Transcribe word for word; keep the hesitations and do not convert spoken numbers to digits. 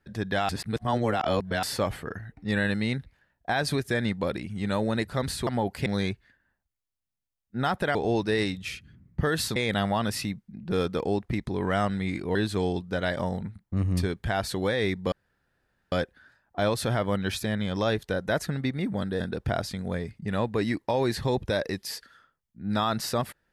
to die, to suffer. You know what I mean? As with anybody, you know, when it comes to I'm okay, not that I'm old age personally, and I want to see the the old people around me or is old that I own mm-hmm. to pass away, but but I also have understanding of life that that's going to be me one day, end up passing away, you know. But you always hope that it's non-suffering.